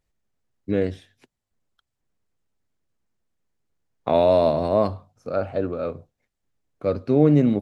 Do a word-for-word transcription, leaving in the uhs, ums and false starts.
ماشي. اه اه، سؤال حلو قوي. كرتون